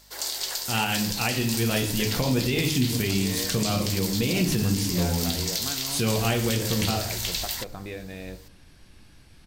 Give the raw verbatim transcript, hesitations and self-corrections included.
And I didn't realise the accommodation fees come out of your maintenance loan. So I went from having...